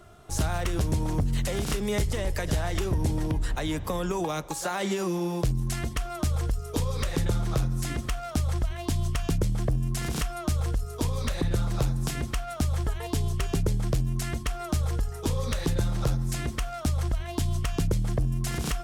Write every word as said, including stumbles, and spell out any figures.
Sáré o, ẹ̀yin tèmi ẹ jẹ́ ká jayé o, ayé kan ló wà kò sáyé o. Oh man, I'm active. Oh man, I'm active. Oh man, I'm active.